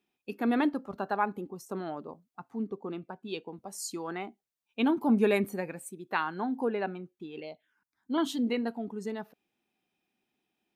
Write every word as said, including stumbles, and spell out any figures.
Il cambiamento è portato avanti in questo modo, appunto con empatia e compassione, e non con violenza ed aggressività, non con le lamentele, non scendendo a conclusioni aff